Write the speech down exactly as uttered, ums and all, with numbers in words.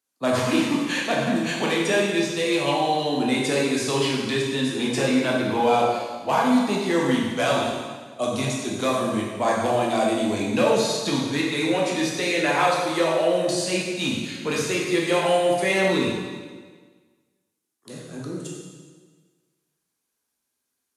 Like, like when they tell you to stay home and they tell you to social distance and they tell you not to go out, why do you think you're rebelling against the government by going out anyway? No, stupid. They want you to stay in the house for your own safety, for the safety of your own family. Yeah, I agree with you.